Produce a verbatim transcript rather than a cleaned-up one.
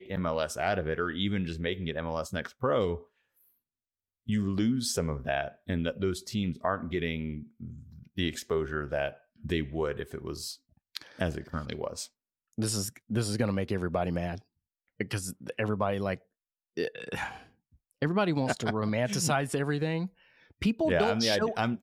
M L S out of it, or even just making it M L S Next Pro, you lose some of that, and that those teams aren't getting the exposure that they would if it was as it currently was. This is this is going to make everybody mad, because everybody like everybody wants to romanticize everything. People yeah, don't I'm the, show. I'm